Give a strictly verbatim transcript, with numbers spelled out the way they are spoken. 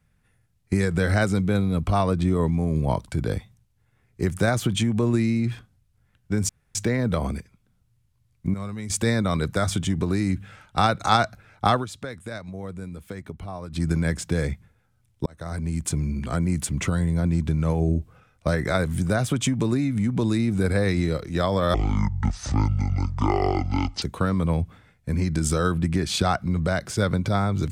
Yeah, there hasn't been an apology or a moonwalk today. If that's what you believe, then stand on it. You know what I mean? Stand on it. If that's what you believe, I I I respect that more than the fake apology the next day. Like I need some I need some training. I need to know. Like I, if that's what you believe, you believe that hey, y- y'all are defending a guy that's a criminal and he deserved to get shot in the back seven times. If